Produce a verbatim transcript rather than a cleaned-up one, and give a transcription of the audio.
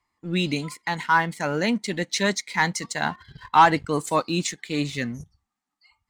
readings and hymns are linked to the church cantata article for each occasion.